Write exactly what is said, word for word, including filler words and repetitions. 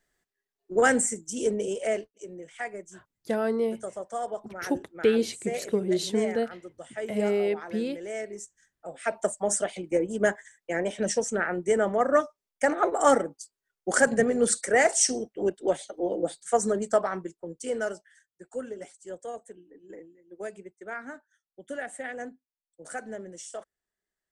once الدي ان اي قال ان الحاجه دي yani بتتطابق مع çok değişik bir psikoloji. Şimdi عند الضحيه او على الملابس او حتى في مسرح الجريمه. يعني احنا شفنا عندنا مره كان على الارض وخدنا منه سكراتش واحتفظنا بيه طبعا بالكونتينرز بكل الاحتياطات اللي واجب اتباعها، وطلع فعلا وخدنا من الشخص